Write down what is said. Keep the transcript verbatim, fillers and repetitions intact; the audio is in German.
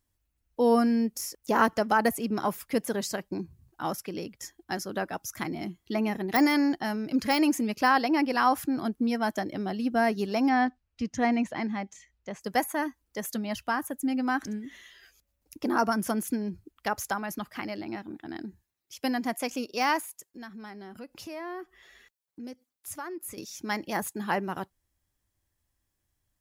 Und ja, da war das eben auf kürzere Strecken ausgelegt. Also da gab es keine längeren Rennen. Ähm, im Training sind wir klar länger gelaufen und mir war dann immer lieber, je länger die Trainingseinheit, desto besser, desto mehr Spaß hat es mir gemacht. Mhm. Genau, aber ansonsten gab es damals noch keine längeren Rennen. Ich bin dann tatsächlich erst nach meiner Rückkehr mit zwanzig meinen ersten Halbmarathon